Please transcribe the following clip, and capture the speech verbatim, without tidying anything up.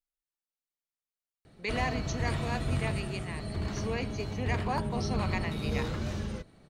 Belar itxurakoak dira gehienak, zuhaitz itxurakoak oso bakanak dira.